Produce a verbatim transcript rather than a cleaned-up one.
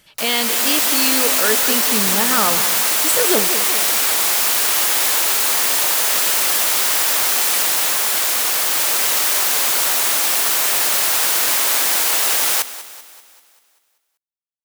And if you are thinking, wow, this is a